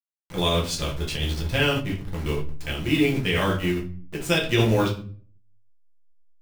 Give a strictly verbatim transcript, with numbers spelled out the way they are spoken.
a lot of stuff that changes in town. People come to a town meeting, they argue. It's that Gilmore's